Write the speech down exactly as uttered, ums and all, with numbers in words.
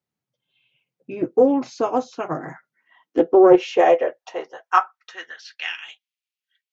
"You old sorcerer," the boy shouted to the, up to the sky.